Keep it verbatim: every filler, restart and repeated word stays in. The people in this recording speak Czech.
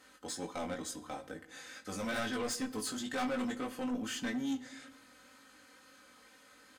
posloucháme do sluchátek. To znamená, že vlastně to, co říkáme do mikrofonu, už není